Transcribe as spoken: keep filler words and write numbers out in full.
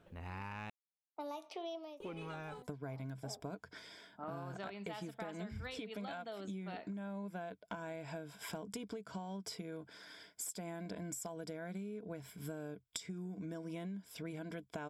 Nah. I like to read my the writing of this book. Oh, uh, Zoe and Sassafras are great. We love up, those you books. You know that I have felt deeply called to stand in solidarity with the two million three hundred thousand